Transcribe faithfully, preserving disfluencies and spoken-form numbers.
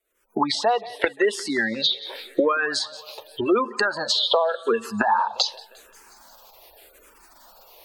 we said for this series was Luke doesn't start with that.